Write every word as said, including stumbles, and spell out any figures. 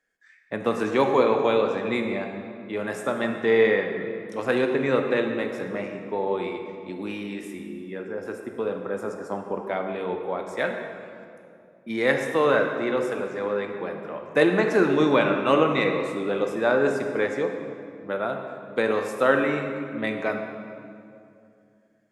Entonces yo juego juegos en línea y honestamente, o sea, yo he tenido Telmex en México y, y Wiz y ese, ese tipo de empresas que son por cable o coaxial. Y esto de a tiro se los llevo de encuentro. Telmex es muy bueno, no lo niego, sus velocidades y precio, ¿verdad? Pero Starlink me encanta.